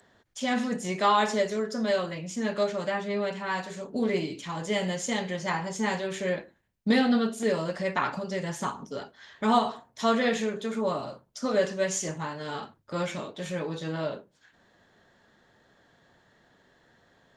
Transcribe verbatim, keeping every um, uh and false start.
天赋极高，而且就是这么有灵性的歌手，但是因为他就是物理条件的限制下，他现在就是没有那么自由的可以把控自己的嗓子。然后陶喆也是，就是我特别特别喜欢的歌手，就是我觉得